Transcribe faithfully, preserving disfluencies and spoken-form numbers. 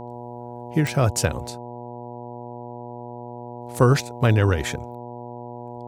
Here's how it sounds. First, my narration.